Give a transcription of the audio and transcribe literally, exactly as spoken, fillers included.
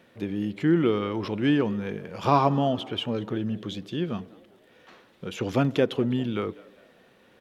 Des véhicules, euh, aujourd'hui, on est rarement en situation d'alcoolémie positive. Euh, sur vingt-quatre mille